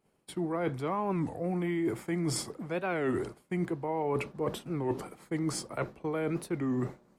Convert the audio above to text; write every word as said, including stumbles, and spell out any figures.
to write down only things that I think about, but not things I plan to do.